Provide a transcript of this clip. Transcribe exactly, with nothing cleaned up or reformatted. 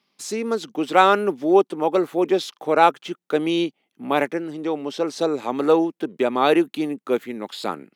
سٕے منٛز گُزران ووت مۄغل فوجس خوراکٕچ کٔمی، مرہٹھن ہٕنٛدٮ۪و مُسلسل حملو تہٕ بٮ۪مارِیو كِنۍ کٲفی نۄقصان۔